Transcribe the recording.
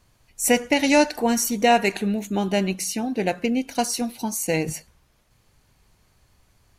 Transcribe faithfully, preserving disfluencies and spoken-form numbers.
Cette période coïncida avec le mouvement d'annexion de la pénétration française.